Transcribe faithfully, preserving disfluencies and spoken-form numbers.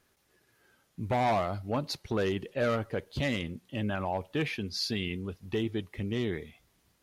Barr once played Erica Kane in an audition scene with David Canary.